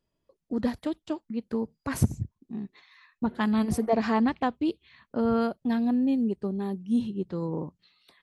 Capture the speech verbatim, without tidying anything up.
udah cocok gitu, pas. Hmm, Makanan sederhana tapi eh, ngangenin gitu, nagih gitu.